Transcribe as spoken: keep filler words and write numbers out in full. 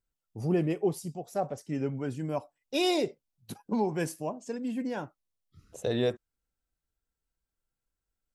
vous l'aimez aussi pour ça, parce qu'il est de mauvaise humeur et de mauvaise foi. C'est l'ami Julien. Salut à tous.